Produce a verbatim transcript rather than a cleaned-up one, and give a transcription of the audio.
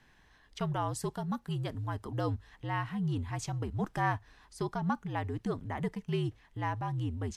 Trong đó, số ca mắc ghi nhận ngoài cộng đồng là hai nghìn hai trăm bảy mươi mốt ca, số ca mắc là đối tượng đã được cách ly là ba nghìn bảy